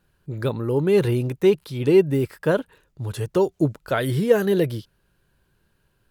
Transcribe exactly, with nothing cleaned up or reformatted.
गमलों में रेंगते कीड़े देखकर मुझे तो उबकाई ही आने लगी।